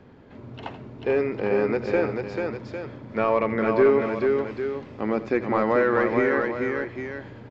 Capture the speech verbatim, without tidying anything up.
In, and that's in, that's in, that's in. Now what I'm gonna do, I'm gonna do, I'm gonna take my wire right here, right here, right here.